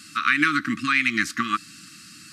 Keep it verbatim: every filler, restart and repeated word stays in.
I know the complaining is gone.